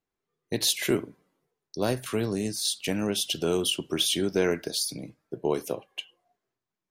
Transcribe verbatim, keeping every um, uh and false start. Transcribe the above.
"It's true, life really is generous to those who pursue their destiny," the boy thought.